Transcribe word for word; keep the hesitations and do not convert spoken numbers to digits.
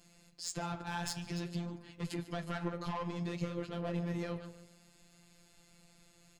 Stop asking, cause if you, if, if my friend were to call me and be like, hey, where's my wedding video?